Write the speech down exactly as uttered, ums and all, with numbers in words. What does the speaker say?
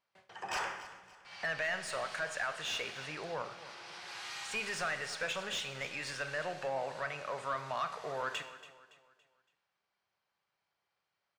and a bandsaw cuts out the shape of the ore. Steve designed a special machine that uses a metal ball running over a mock ore to